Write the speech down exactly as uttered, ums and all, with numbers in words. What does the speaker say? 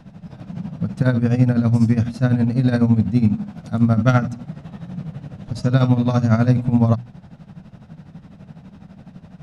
والتابعين لهم بإحسان إلى يوم الدين. أما بعد، فسلام الله عليكم ورحمة الله.